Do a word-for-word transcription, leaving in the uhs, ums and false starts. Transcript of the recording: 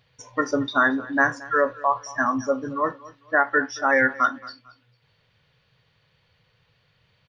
for some time, Master of Foxhounds of the North Staffordshire Hunt.